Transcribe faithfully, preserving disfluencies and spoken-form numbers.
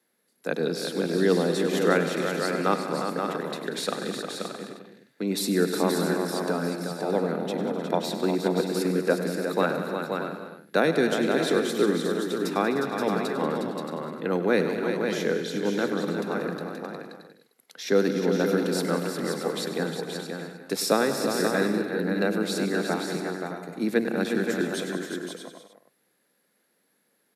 That is, when you realize your strategy has not brought victory to your side. When you see your comrades dying all around you, possibly even witnessing the death of your clan, Daidoji exhorts the reader to tie your helmet on in a way that shows you will never untie it. Show that you will never dismount from your horse again. Decide that your enemy will never see your back, even as your troops are.